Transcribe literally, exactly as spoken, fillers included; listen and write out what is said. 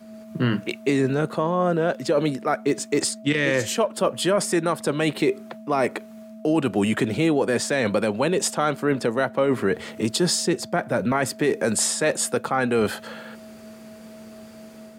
mm. in the corner. Do you know what I mean? Like it's it's yeah. it's chopped up just enough to make it like audible. You can hear what they're saying, but then when it's time for him to rap over it, it just sits back that nice bit and sets the kind of